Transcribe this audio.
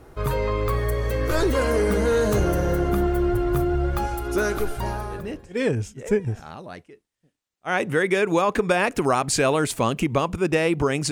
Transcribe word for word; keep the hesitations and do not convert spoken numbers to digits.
Isn't it? It is. Yeah, it is. I like it. All right, very good. Welcome back to Rob Sellers' Funky Bump of the Day brings